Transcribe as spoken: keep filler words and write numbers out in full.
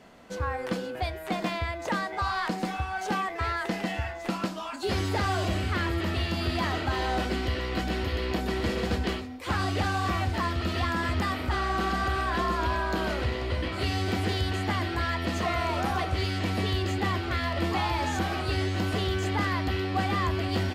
Charlie, Vincent, and John Locke. John Locke. You don't have to be alone. Call your puppy on the phone. You can teach them lots of tricks, like you can teach them how to fish. You can teach them whatever you